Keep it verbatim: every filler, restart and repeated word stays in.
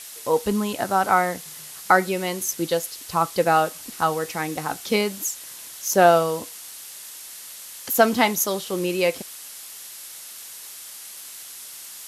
openly about our arguments. We just talked about how we're trying to have kids. So sometimes social media can